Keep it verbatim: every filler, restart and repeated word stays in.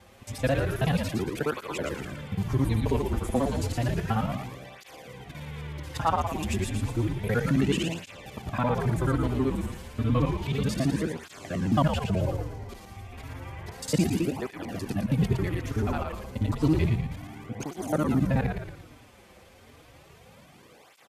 including